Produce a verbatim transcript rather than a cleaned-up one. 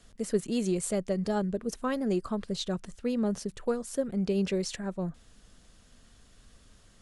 This was easier said than done, but was finally accomplished after three months of toilsome and dangerous travel.